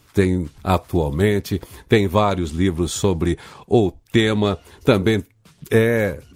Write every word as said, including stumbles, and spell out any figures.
tem atualmente, tem vários livros sobre o tema, também é